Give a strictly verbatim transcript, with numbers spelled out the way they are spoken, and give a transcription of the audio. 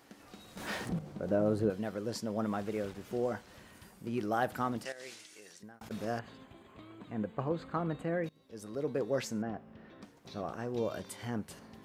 For those who have never listened to one of my videos before, the live commentary is not the best, and the post commentary is a little bit worse than that. So I will attempt